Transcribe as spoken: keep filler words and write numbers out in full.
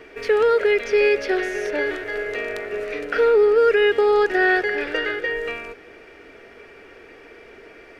쪽을 찢었어 거울을 보다가